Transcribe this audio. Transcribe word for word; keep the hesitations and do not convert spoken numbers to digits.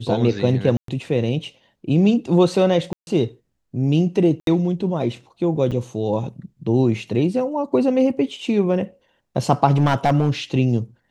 A Bonzinho, mecânica é né? muito diferente. E me, vou ser honesto com você, me entreteu muito mais, porque o God of War dois, três é uma coisa meio repetitiva, né? Essa parte de matar monstrinho.